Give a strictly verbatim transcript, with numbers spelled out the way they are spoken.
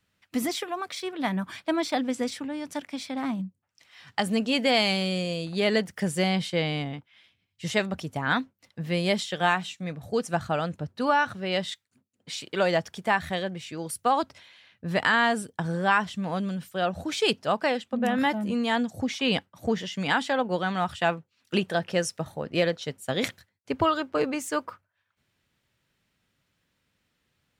בזה שהוא לא מקשיב לנו, למשל בזה שהוא לא יוצר קשר עין. אז נגיד ילד כזה שיושב בכיתה, ויש רעש מבחוץ והחלון פתוח, ויש, לא יודעת, כיתה אחרת בשיעור ספורט, ואז הרעש מאוד מפריע לו חושית, אוקיי? יש פה באמת עניין חושי, חוש השמיעה שלו גורם לו עכשיו להתרכז פחות. ילד שצריך טיפול ריפוי בעיסוק?